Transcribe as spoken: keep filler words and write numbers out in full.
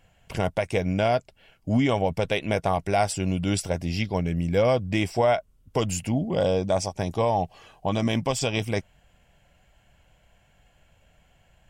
pris un paquet de notes. Oui, on va peut-être mettre en place une ou deux stratégies qu'on a mis là. Des fois, pas du tout. Euh, dans certains cas, on n'a même pas ce réflexe